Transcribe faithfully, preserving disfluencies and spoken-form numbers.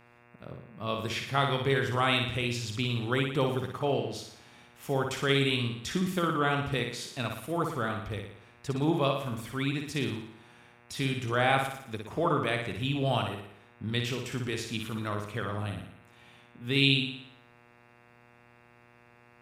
uh, of the Chicago Bears, Ryan Pace, is being raked over the coals for trading two third-round picks and a fourth-round pick to move up from three to two to draft the quarterback that he wanted, Mitchell Trubisky from North Carolina. The